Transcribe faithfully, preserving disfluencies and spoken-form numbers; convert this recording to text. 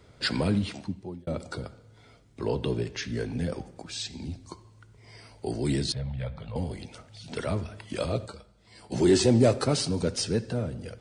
Malých pupoľáka, plodové čije neokusí niko. Ovo je zemlja gnojna, zdrava, jaka. Ovo je zemlja kasnoga cvetanja.